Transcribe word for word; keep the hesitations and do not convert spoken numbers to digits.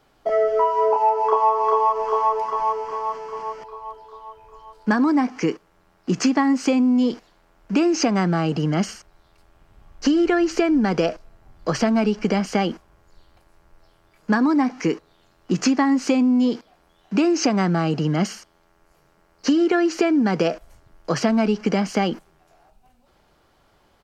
まもなくいちばん線に電車が参ります。黄色い線までお下がりください。まもなくいちばん線に電車が参ります。黄色い線までお下がりください。